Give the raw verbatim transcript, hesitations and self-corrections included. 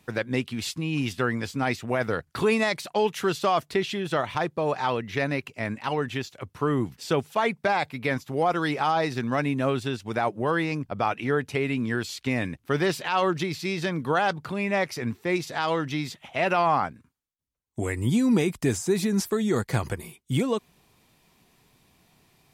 that make you sneeze during this nice weather. Kleenex Ultra Soft Tissues are hypoallergenic and allergist approved. So fight back against watery eyes and runny noses without worrying about irritating your skin. For this allergy season, grab Kleenex and face allergies head on. When you make decisions for your company, you look